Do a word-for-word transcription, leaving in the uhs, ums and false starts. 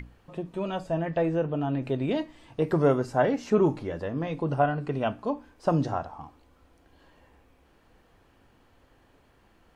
क्यों ना सैनिटाइजर बनाने के लिए एक व्यवसाय शुरू किया जाए। मैं एक उदाहरण के लिए आपको समझा रहा हूं।